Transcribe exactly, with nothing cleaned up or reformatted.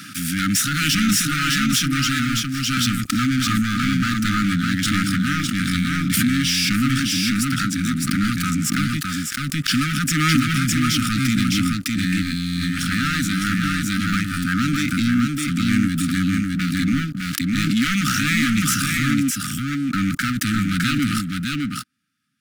והמשחק הראשון בסדר היה בשבוע שעבר, בשבוע שעבר. למה אמרת, אמרת רמי, ברגע שלי לחבר, שלי לחבר, לפני שנה וחצי, שנה וחצי, הסתמרת, אז נזכרתי, אז נזכרתי, שנה וחצי לא יודע, וחצי מה שחלתי להגיד, שחלתי בחיי, זה חיי, זה בבית תאילנדי, עם חברים ודידיון ודידיון, יום אחרי הניצחון, הניצחון, המכבי תל אביב בדרבי, בדרבי,